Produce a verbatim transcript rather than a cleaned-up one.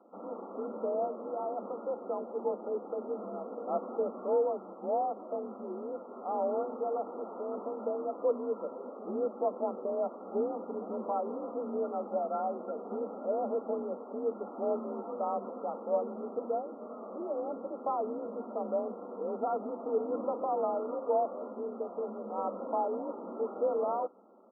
impede a essa questão que você está dizendo. As pessoas gostam de ir aonde elas se sentem bem acolhidas. Isso acontece dentro do país de Minas Gerais aqui, é reconhecido como um estado que acolhe muito bem, e entre países também. Eu já vi turista falar, eu não gosto de um determinado país, porque lá